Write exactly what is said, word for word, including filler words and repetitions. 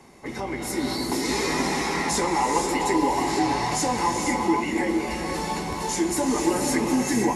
維他命 C， 上牙粒子精華，雙效激活年輕，全新能量成膚精華。